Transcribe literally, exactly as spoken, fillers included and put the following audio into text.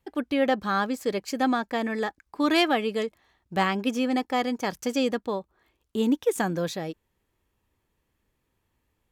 എൻറെ കുട്ടിയുടെ ഭാവി സുരക്ഷിതമാക്കാനുള്ള കുറെ വഴികൾ ബാങ്ക് ജീവനക്കാരൻ ചർച്ച ചെയ്തപ്പോ എനിക്ക് സന്തോഷായി.